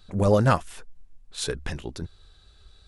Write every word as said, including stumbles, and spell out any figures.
"Well enough," said Pendleton.